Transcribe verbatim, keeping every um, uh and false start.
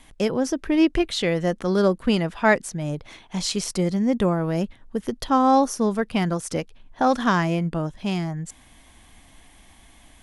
It was a pretty picture that the little Queen of Hearts made as she stood in the doorway with the tall silver candlestick held high in both hands.